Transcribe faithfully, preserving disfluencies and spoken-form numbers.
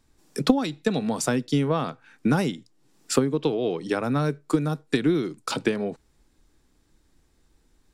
とは言ってもまあ最近はないそういうことをやらなくなってる家庭も